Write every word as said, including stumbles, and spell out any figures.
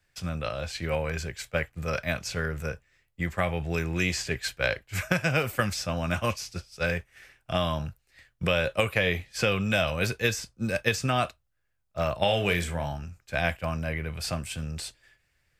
listening to us, you always expect the answer that you probably least expect from someone else to say. Um, but okay, so no, it's it's it's not uh, always wrong to act on negative assumptions.